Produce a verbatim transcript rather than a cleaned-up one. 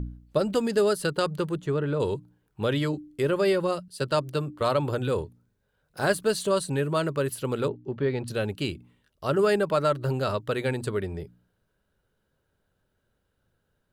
పంతొమ్మిదవ శతాబ్దపు చివరలో మరియు ఇరవైవ శతాబ్దం ప్రారంభంలో ఆస్బెస్టాస్ నిర్మాణ పరిశ్రమలో ఉపయోగించడానికి అనువైన పదార్థంగా పరిగణించబడింది.